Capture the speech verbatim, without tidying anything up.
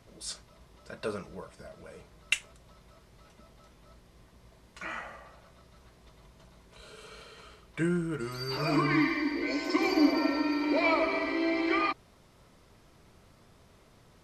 That doesn't work that way. Do, do, do.